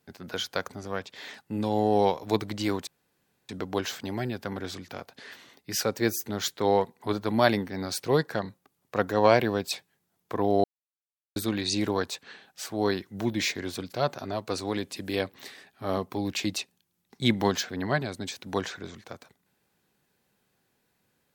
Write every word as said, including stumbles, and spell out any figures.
это даже так назвать, но вот где у тебя больше внимания, там результат. И, соответственно, что вот эта маленькая настройка, проговаривать, про визуализировать свой будущий результат, она позволит тебе э, получить и больше внимания, а значит, и больше результата.